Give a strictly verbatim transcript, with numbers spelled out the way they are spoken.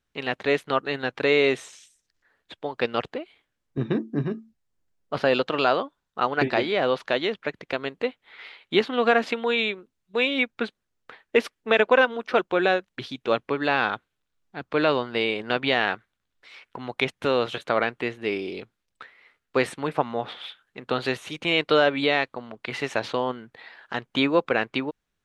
En la tres nor- en la tres supongo que norte, Ujú, ujú. o sea, del otro lado, a una Sí, sí. calle, a dos calles prácticamente. Y es un lugar así muy, muy, pues, es, me recuerda mucho al Puebla viejito, al Puebla, al Puebla donde no había como que estos restaurantes de, pues, muy famosos. Entonces sí tiene todavía como que ese sazón antiguo, pero antiguo.